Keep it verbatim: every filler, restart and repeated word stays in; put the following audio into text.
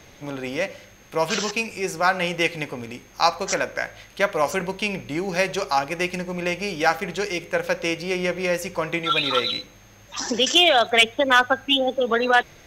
मिल रही है, profit booking इस बार नहीं देखने को मिली। आपको क्या लगता है, क्या प्रॉफिट बुकिंग ड्यू है जो आगे देखने को मिलेगी, या फिर जो एक तरफा तेजी है ये भी ऐसी कंटिन्यू बनी रहेगी? देखिए करेक्शन आ सकती है तो बड़ी बात